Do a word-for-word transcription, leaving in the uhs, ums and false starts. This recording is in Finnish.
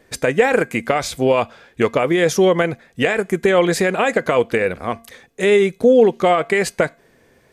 Sitä järkikasvua, joka vie Suomen järkiteolliseen aikakauteen. Ei kuulkaa kestä